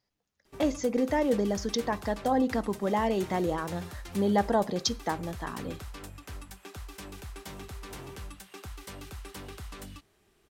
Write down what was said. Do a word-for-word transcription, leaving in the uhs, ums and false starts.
È segretario della Società Cattolica Popolare Italiana nella propria città natale.